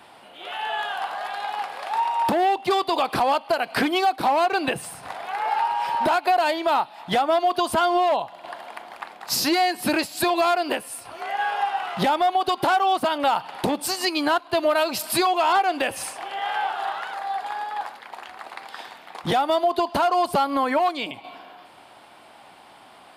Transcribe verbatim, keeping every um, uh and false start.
東京都が変わったら国が変わるんです。だから今山本さんを支援する必要があるんです。山本太郎さんが都知事になってもらう必要があるんです。山本太郎さんのように